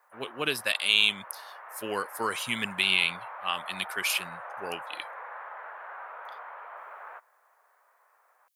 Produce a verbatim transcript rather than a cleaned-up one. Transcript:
what what is the aim for for a human being um, in the Christian worldview?